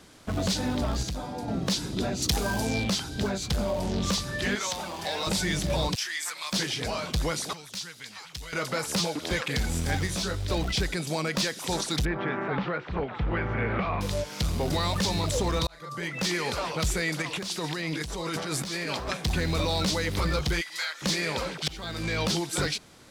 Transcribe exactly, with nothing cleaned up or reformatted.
Never sell my soul. Let's go, West Coast. Get on. All I see is palm trees in my vision. What? West Coast driven, where the best smoke thickens. And these strep-throat chickens wanna get close to digits and dress so exquisite. Uh. But where I'm from, I'm sorta like a big deal. Not saying they kiss the ring, they sorta just kneel. Came a long way from the Big Mac meal. Just trying to nail hoops like